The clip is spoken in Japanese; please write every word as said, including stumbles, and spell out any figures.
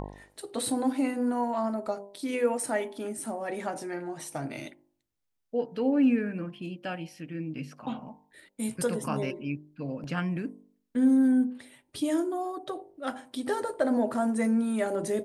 ちょっとその辺のあの楽器を最近触り始めましたね。お、どういうの弾いたりするんですあ、か？曲えっとでとかですね。言うと、ジャンル？うーん、ピアノと、あ、ギターだったらもう完全にあの J